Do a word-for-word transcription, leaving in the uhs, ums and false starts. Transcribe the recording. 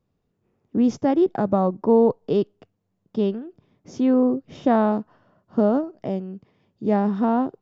we studied about Goh Eck Kheng Siew Shaw Her and Yahya